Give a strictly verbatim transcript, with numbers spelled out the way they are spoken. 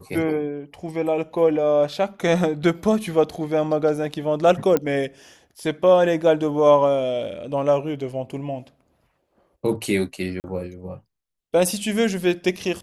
Ok. Que trouver l'alcool à chaque deux pas, tu vas trouver un magasin qui vend de l'alcool, mais c'est pas légal de boire euh, dans la rue devant tout le monde. Ok, ok, je vois, je vois. Ben, si tu veux, je vais t'écrire